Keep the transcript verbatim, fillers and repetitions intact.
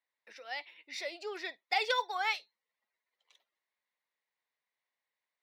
谁谁就是胆小鬼！